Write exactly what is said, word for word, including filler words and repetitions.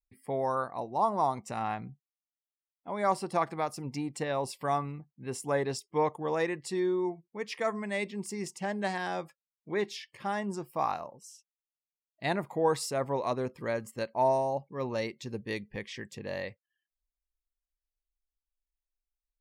for a long, long time. And we also talked about some details from this latest book related to which government agencies tend to have which kinds of files. And of course, several other threads that all relate to the big picture today.